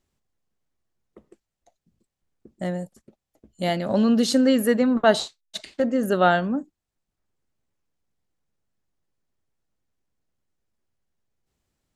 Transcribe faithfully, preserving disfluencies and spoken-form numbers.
Evet. Yani onun dışında izlediğim başka dizi var mı?